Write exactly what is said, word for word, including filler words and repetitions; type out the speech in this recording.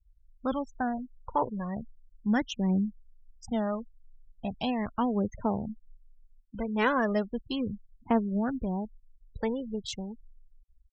Little sun, cold night, much rain, snow, and air always cold. But now I live with you, have warm bed, plenty of victuals,